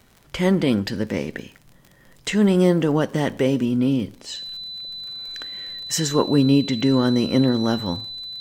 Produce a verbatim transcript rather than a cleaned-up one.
tending to the baby, tuning into what that baby needs. This is what we need to do on the inner level